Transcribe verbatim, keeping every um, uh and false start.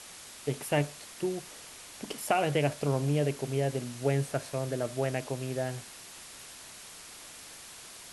Exacto. ¿Tú, tú qué sabes de gastronomía, de comida, del buen sazón, de la buena comida?